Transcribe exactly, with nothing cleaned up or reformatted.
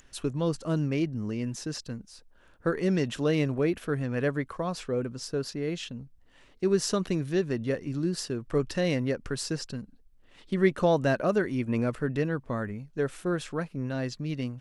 with most unmaidenly insistence. Her image lay in wait for him at every crossroad of association. It was something vivid yet elusive, protean yet persistent. He recalled that other evening of her dinner party, their first recognized meeting.